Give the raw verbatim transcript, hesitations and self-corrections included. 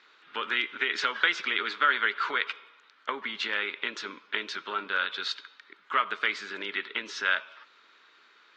But the, the so basically it was very very quick. O B J into into Blender, just grab the faces I needed, insert,